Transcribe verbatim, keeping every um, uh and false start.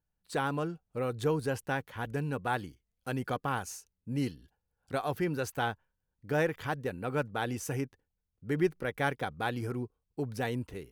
चामल र जौ जस्ता खाद्यान्न बाली अनि कपास, निल र अफिम जस्ता गैर खाद्य नगद बालीसहित विविध प्रकारका बालीहरू उब्जाइन्थे।